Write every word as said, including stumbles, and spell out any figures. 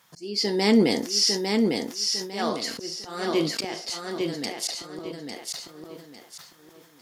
These amendments, these amendments, dealt with bonded debt, bonded debt, bonded debt.